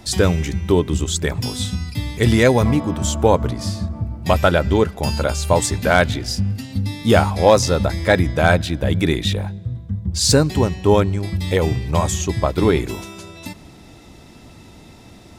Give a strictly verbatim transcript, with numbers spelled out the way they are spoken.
cristão de todos os tempos. Ele é o amigo dos pobres, batalhador contra as falsidades e a rosa da caridade da Igreja. Santo Antônio é o nosso padroeiro.